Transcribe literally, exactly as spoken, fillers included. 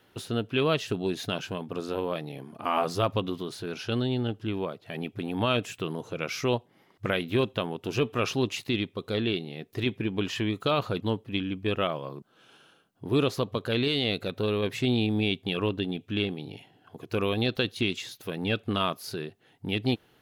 Просто наплевать, что будет с нашим образованием, а Западу-то совершенно не наплевать. Они понимают, что ну хорошо, пройдет там, вот уже прошло четыре поколения, три при большевиках, одно при либералах. Выросло поколение, которое вообще не имеет ни рода, ни племени, у которого нет отечества, нет нации, нет ни